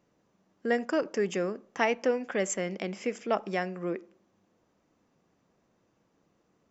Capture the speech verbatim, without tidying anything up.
Lengkok Tujoh Tai Thong Crescent and Fifth Lok Yang Road